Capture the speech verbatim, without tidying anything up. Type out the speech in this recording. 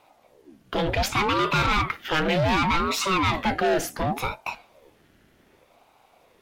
Inkesta militarrak familia nagusien arteko ezkontzak.